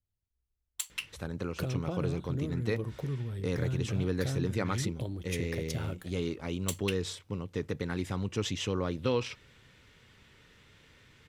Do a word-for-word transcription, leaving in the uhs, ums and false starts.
Estar entre los ocho mejores del continente eh, requieres un nivel de excelencia máximo. Eh, y ahí, ahí no puedes, bueno, te, te penaliza mucho si solo hay dos.